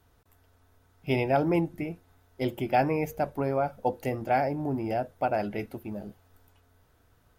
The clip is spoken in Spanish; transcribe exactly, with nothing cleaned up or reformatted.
Generalmente, el que gane esta prueba obtendrá inmunidad para el reto final.